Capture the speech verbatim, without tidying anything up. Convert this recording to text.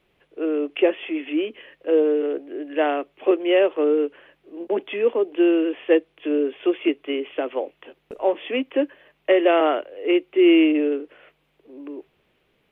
euh, qui a suivi euh, la première euh, mouture de cette euh, société savante. Ensuite, elle a été euh,